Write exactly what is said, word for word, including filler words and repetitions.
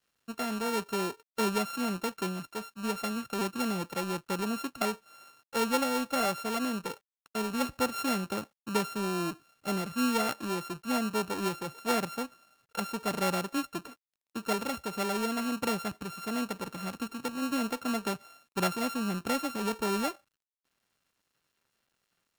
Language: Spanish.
entiendo de que ella siente que en estos diez años que ella tiene de trayectoria musical, ella le ha dedicado solamente el diez por ciento de su energía y de su tiempo y de su esfuerzo a su carrera artística, y que el resto se lo dio en las empresas precisamente porque es artista independiente, como que gracias a sus empresas ella podía